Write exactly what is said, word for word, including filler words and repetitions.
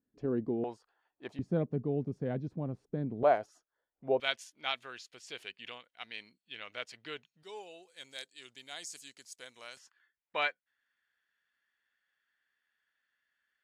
monetary goals. If you set up the goal to say, I just want to spend less, well, that's not very specific. You don't, I mean, you know, that's a good goal, and that it would be nice if you could spend less, but